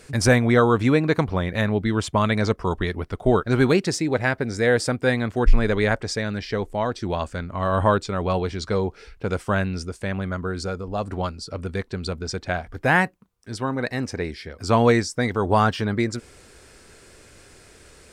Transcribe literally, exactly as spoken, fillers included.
and saying we are reviewing the complaint and will be responding as appropriate with the court. And as we wait to see what happens there, something unfortunately that we have to say on this show far too often, our hearts and our well wishes go to the friends, the family members, uh, the loved ones of the victims of this attack. But that is where I'm going to end today's show. As always, thank you for watching and being